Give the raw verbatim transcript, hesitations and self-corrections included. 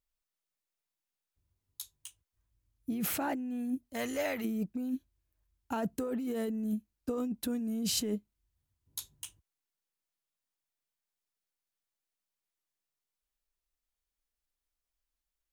Ifá ni ẹlẹ́rìí ìpín, atórí ẹni tó ń túnni ṣe.